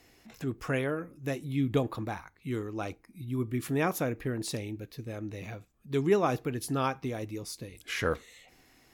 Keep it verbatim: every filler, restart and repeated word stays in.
through prayer that you don't come back. You're like, you would be from the outside appear insane, but to them they have, they realize, but it's not the ideal state. Sure.